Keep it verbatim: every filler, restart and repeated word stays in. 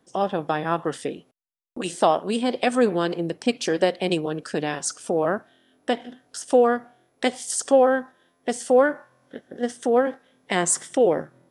autobiography. We thought we had everyone in the picture that anyone could ask for, but for, but for, but for, but for, ask for.